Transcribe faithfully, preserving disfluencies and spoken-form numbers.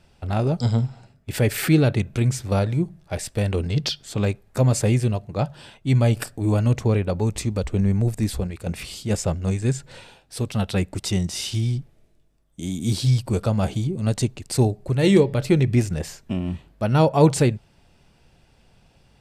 another mm-hmm. if I feel that it brings value I spend on it. So like kama saizi unakunga hii mic we were not worried about you but when we move this one we can hear some noises so tunatry kuchange hii hii kwa kama hii unacheki so kuna hiyo but hiyo ni business mm. but now outside